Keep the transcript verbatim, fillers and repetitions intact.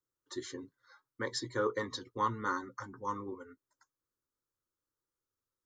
Mexico entered one man and one woman.